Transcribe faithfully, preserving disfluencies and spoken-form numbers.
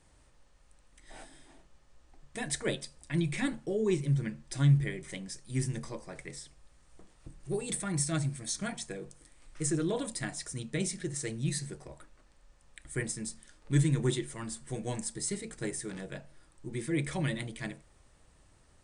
That's great, and you can always implement time period things using the clock like this. What you'd find starting from scratch, though, is that a lot of tasks need basically the same use of the clock. For instance, moving a widget from one specific place to another will be very common in any kind of